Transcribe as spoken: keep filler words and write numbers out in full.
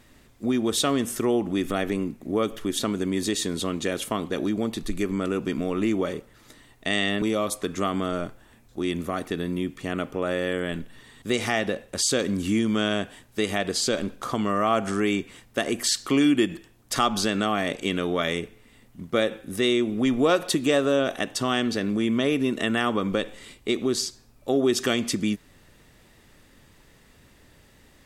We were so enthralled with having worked with some of the musicians on Jazz Funk that we wanted to give them a little bit more leeway. And we asked the drummer, we invited a new piano player, and they had a certain humor, they had a certain camaraderie that excluded Tubbs and I in a way. But they we worked together at times and we made an album, but it was always going to be